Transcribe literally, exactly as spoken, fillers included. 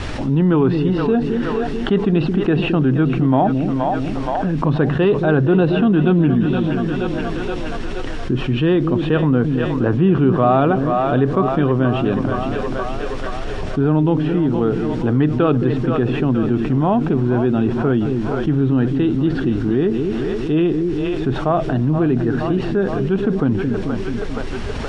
Numéro six, qui est une explication du document consacré à la donation de Domnulus. Le sujet concerne la vie rurale à l'époque mérovingienne. Nous allons donc suivre la méthode d'explication du document que vous avez dans les feuilles qui vous ont été distribuées, et ce sera un nouvel exercice de ce point de vue.